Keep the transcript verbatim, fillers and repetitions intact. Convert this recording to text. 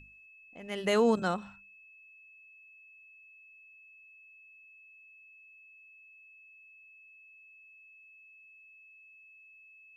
En el de uno.